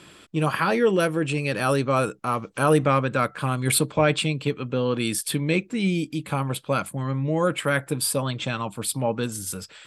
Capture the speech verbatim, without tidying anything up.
you know, how you're leveraging at Alibaba, uh, Alibaba dot com, your supply chain capabilities to make the e-commerce platform a more attractive selling channel for small businesses.